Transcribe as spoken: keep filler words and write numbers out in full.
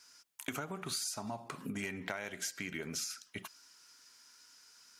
If I were to sum up the entire experience, it